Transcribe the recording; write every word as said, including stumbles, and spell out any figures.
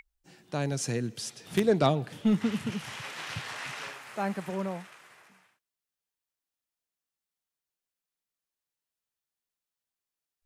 deiner selbst. Vielen Dank. Danke, Bruno.